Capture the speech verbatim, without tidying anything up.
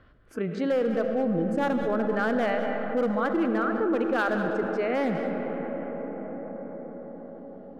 ஃப்ரிட்ஜில் இருந்தப்போ மின்சாரம் போனதுனால ஒரு மாதிரி நாட்டம் அடிக்க ஆரம்பிச்சிருச்சே.